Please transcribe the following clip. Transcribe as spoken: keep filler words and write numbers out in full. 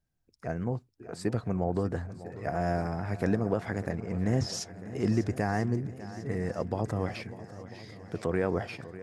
يعني النقط، سيبك من الموضوع ده. يعني هكلمك بقى في حاجة تانية. الناس اللي بتعامل آه، أبهاتها وحشة، بطريقة وحشة،